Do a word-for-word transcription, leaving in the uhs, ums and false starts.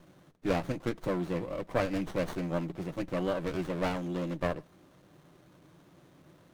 Yeah, I think crypto is a, a quite an interesting one because I think a lot of it is around learning about